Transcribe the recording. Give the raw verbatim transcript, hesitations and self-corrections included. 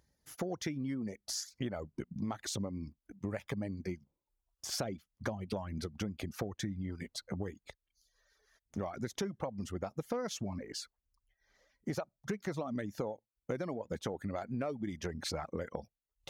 fourteen units, you know, maximum recommended safe guidelines of drinking fourteen units a week. Right, there's two problems with that. The first one is, is that drinkers like me thought, they don't know what they're talking about. Nobody drinks that little.